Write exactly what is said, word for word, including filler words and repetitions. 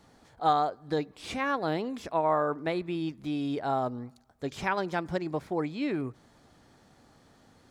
Uh, the challenge, or maybe the, um, the challenge I'm putting before you,